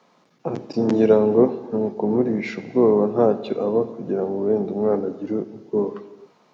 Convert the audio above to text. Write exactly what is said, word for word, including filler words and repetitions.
Ati “Ngira ngo ni ukumurisha ubwoba ntacyo aba kugira ngo wenda umwana agire ubwoba.